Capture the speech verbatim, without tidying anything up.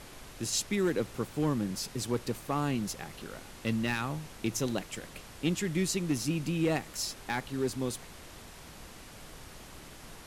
The spirit of performance is what defines Acura, and now it's electric. Introducing the Z D X, Acura's most